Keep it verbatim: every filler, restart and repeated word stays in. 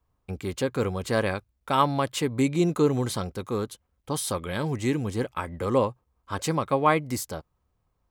बँकेच्या कर्मचाऱ्याक काम मात्शें बेगीन कर म्हूण सांगतकच तो सगळ्यां हुजीर म्हजेर आड्डलो हाचें म्हाका वायट दिसता.